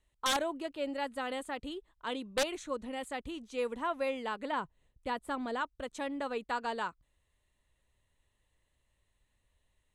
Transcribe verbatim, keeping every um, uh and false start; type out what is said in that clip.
आरोग्य केंद्रात जाण्यासाठी आणि बेड शोधण्यासाठी जेवढा वेळ लागला त्याचा मला प्रचंड वैताग आला.